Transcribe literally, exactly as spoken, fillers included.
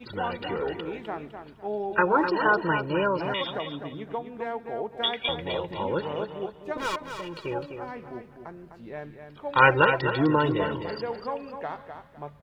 I want to have my nails nail polish. Thank you. I'd like to do my nails.